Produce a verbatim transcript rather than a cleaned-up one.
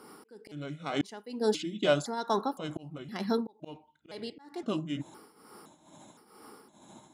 cực kỳ lợi hại so với ngân sĩ và xoa còn có phải không lợi hại hơn một bậc, lại bị ba cái thần điện